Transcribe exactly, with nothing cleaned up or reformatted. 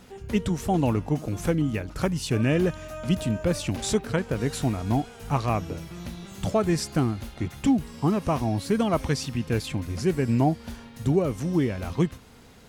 Étouffant dans le cocon familial traditionnel, vit une passion secrète avec son amant arabe. Trois destins que tout, en apparence et dans la précipitation des événements, doit vouer à la rupture.